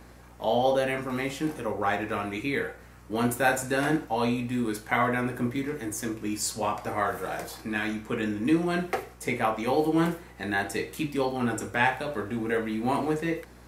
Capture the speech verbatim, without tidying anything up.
all that information, it'll write it onto here. Once that's done, all you do is power down the computer and simply swap the hard drives. Now you put in the new one, take out the old one, and that's it. Keep the old one as a backup or do whatever you want with it.